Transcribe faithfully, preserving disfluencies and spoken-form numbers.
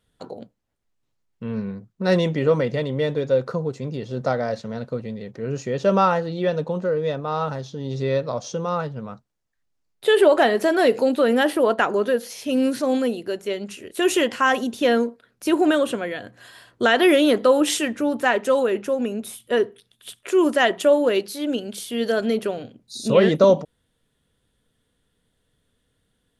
工。嗯，那你比如说每天你面对的客户群体是大概什么样的客户群体？比如是学生吗？还是医院的工作人员吗？还是一些老师吗？还是什么？就是我感觉在那里工作应该是我打过最轻松的一个兼职，就是他一天几乎没有什么人，来的人也都是住在周围周民区，呃，住在周围居民区的那种。所以都不